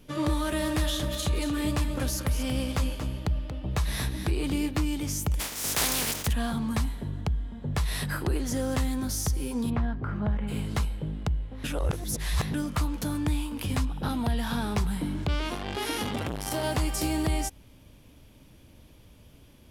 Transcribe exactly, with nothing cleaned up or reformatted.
Море не шепчи мені про скелі, білі-білі степані вітрами, хвиль зелено-сині акварелі, жорб з брилком тоненьким амальгами, просади тіней.